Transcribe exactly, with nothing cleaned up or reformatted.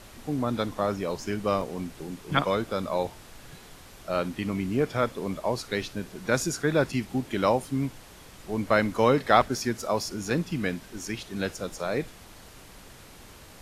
man dann quasi auf Silber und, und, und ja. Gold dann auch äh, denominiert hat und ausgerechnet. Das ist relativ gut gelaufen. Und beim Gold gab es jetzt aus Sentiment-Sicht in letzter Zeit